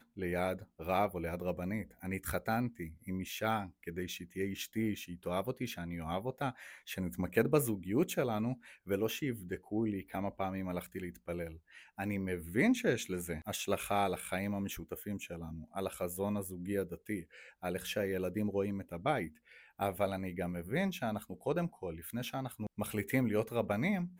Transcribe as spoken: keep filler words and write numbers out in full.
ליד רב או ליד רבנית. אני התחתנתי עם אישה כדי שהיא תהיה אשתי, שהיא תאהב אותי, שאני אוהב אותה, שנתמקד בזוגיות שלנו, ולא שיבדקו לי כמה פעמים הלכתי להתפלל. אני מבין שיש לזה השלכה על החיים המשותפים שלנו, על החזון הזוגי הדתי, על איך שהילדים רואים את הבית, אבל אני גם מבין שאנחנו קודם כל, לפני שאנחנו מחליטים להיות רבנים,